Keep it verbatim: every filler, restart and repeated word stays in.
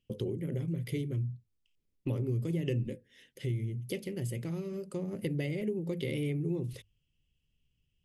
độ tuổi nào đó mà khi mà mọi người có gia đình á, thì chắc chắn là sẽ có có em bé đúng không, có trẻ em đúng không.